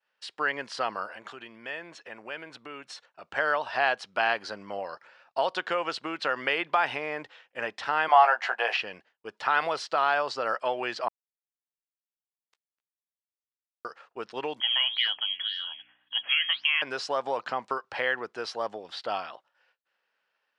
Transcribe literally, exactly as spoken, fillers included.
spring and summer, including men's and women's boots, apparel, hats, bags, and more. Altacovis boots are made by hand in a time-honored tradition with timeless styles that are always on. With little and this level of comfort paired with this level of style.